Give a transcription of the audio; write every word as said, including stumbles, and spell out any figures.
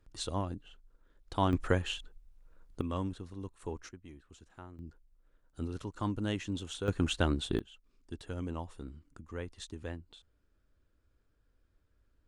Besides, time pressed, the moment of the looked-for tribute was at hand, and the little combinations of circumstances determine often the greatest events.